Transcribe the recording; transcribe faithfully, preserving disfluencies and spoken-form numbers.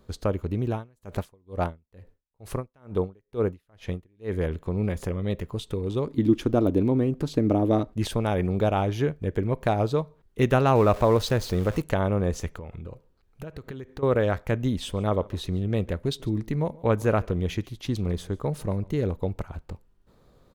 storico di Milano è stata folgorante. Confrontando un lettore di fascia entry level con uno estremamente costoso, il Lucio Dalla del momento sembrava di suonare in un garage nel primo caso e dall'aula Paolo sesto in Vaticano nel secondo. Dato che il lettore acca di suonava più similmente a quest'ultimo, ho azzerato il mio scetticismo nei suoi confronti e l'ho comprato.